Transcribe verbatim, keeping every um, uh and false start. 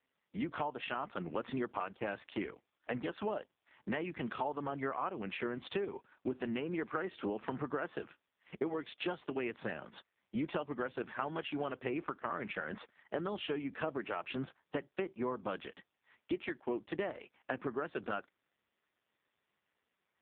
You call the shots on what's in your podcast queue. And guess what? Now you can call them on your auto insurance too with the Name Your Price tool from Progressive. It works just the way it sounds. You tell Progressive how much you want to pay for car insurance, and they'll show you coverage options that fit your budget. Get your quote today at progressive dot com.